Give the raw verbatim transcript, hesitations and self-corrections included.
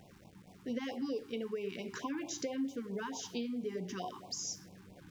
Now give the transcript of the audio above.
That would, in a way, encourage them to rush in their jobs.